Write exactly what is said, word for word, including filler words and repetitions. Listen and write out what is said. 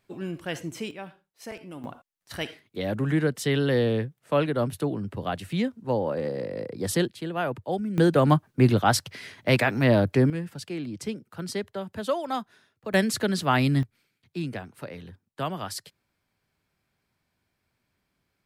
Folkedomstolen præsenterer sag nummer tre. Ja, du lytter til øh, Folkedomstolen på Radio fire, hvor øh, jeg selv, Tjelle Vejrup, og min meddommer, Mikkel Rask, er i gang med at dømme forskellige ting, koncepter, personer på danskernes vegne. En gang for alle. Dommer Rask.